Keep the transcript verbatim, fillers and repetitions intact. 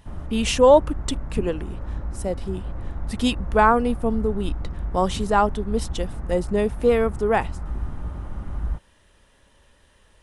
"Be sure particularly," said he, "to keep Brownie from the wheat. While she's out of mischief, there's no fear of the rest."